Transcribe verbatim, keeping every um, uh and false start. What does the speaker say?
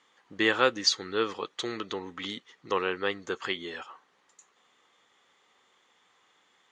Bérard et son œuvre tombent dans l'oubli dans l'Allemagne d'après-guerre.